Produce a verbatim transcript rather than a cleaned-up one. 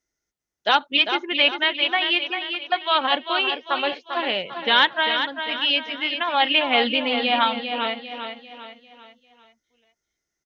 तो आप ये चीज़ भी देखना कि ना ये चीज़ मतलब हर कोई समझता है, जान रहा है मन से कि ये चीज़ें ना हमारे लिए हेल्दी नहीं है, हार्मफुल है।